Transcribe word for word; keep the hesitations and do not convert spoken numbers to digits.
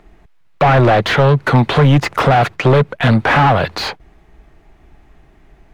Bilateral complete cleft lip and palate.